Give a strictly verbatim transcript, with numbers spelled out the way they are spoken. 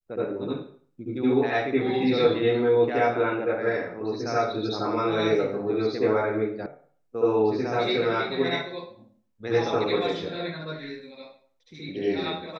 करूँगा ना, क्योंकि वो एक्टिविटीज और गेम में वो क्या प्लान कर रहे हैं उस हिसाब से जो सामान लगेगा तो मुझे उसके बारे में क्या, तो उस हिसाब से मैं आपको भेजता हूँ। ठीक है,